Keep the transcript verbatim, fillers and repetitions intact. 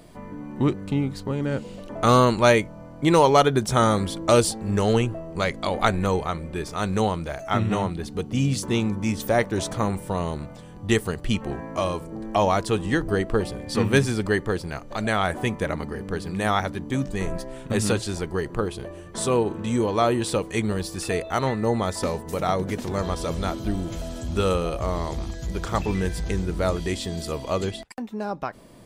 What can you explain that? Um, like, you know, a lot of the times us knowing, like, oh, I know I'm this, I know I'm that, I mm-hmm. know I'm this, but these things, these factors come from different people of, oh, I told you you're a great person, so mm-hmm. this is a great person now. Now I think that I'm a great person. Now I have to do things mm-hmm. as such as a great person. So do you allow yourself ignorance to say, I don't know myself, but I will get to learn myself not through the um the compliments and the validations of others? And now back.